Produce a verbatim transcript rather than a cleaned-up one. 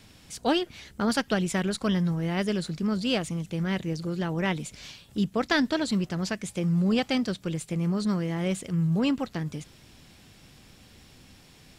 Hoy vamos a actualizarlos con las novedades de los últimos días en el tema de riesgos laborales y por tanto los invitamos a que estén muy atentos, pues les tenemos novedades muy importantes.